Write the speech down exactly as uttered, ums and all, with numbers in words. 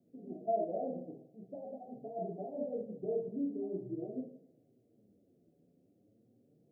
É lógico, está habitado mais de dois milhões de anos